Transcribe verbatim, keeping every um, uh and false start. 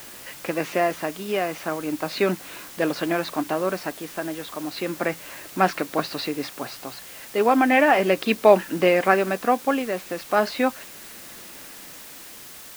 que desea esa guía, esa orientación de los señores contadores. Aquí están ellos, como siempre, más que puestos y dispuestos. De igual manera, el equipo de Radio Metrópoli, de este espacio,